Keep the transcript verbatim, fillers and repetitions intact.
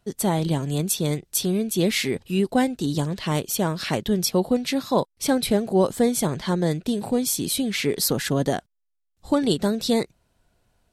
在两年前情人节时于官邸阳台向海顿求婚之后，向全国分享他们订婚喜讯时所说的。婚礼当天，